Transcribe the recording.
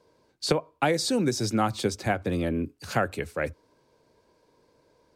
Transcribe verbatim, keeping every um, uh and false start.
So I assume this is not just happening in Kharkiv, right?